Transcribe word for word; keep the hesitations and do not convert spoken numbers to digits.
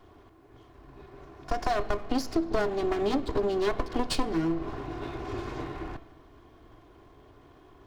Какая подписка в данный момент у меня подключена?